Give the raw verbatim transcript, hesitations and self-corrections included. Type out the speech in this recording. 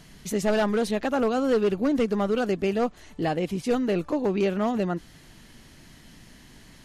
Isabel Ambrosio ha catalogado de vergüenza y tomadura de pelo la decisión del cogobierno de mantener